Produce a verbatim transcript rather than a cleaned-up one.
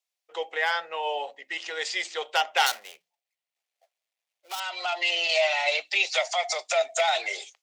Il compleanno di Picchio De Sisti, ottanta anni. Mamma mia, e Picchio ha fatto ottanta anni.